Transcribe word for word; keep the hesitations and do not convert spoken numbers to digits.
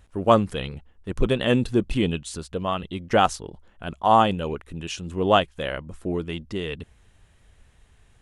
For one thing, they put an end to the peonage system on Yggdrasil, and I know what conditions were like there before they did.